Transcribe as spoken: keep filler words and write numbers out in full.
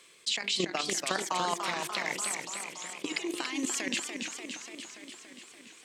Instruction books for all crafters. You can find search